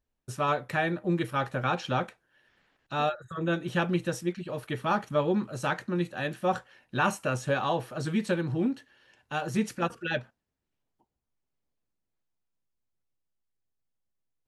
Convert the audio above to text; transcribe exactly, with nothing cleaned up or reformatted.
Das war kein ungefragter Ratschlag, äh, sondern ich habe mich das wirklich oft gefragt, warum sagt man nicht einfach, lass das, hör auf. Also wie zu einem Hund, äh, Sitzplatz, bleib.